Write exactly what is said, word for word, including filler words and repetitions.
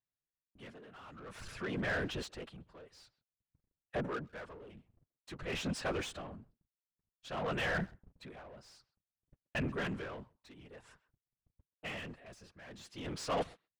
given in honor of three marriages taking place. Edward Beverley to Patience Heatherstone, Challoner to Alice, and Grenville to Edith. And as His Majesty himself